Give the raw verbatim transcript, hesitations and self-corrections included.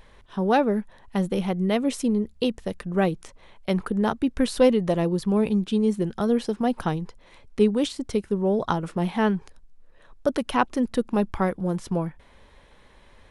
However, as they had never seen an ape that could write, and could not be persuaded that I was more ingenious than others of my kind, they wished to take the roll out of my hand. But the captain took my part once more.